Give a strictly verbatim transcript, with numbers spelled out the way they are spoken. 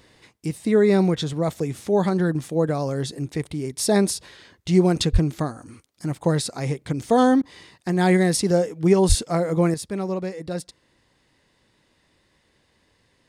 Ethereum, which is roughly four hundred four dollars and fifty-eight cents. Do you want to confirm? And of course, I hit confirm. And now you're going to see the wheels are going to spin a little bit. It does.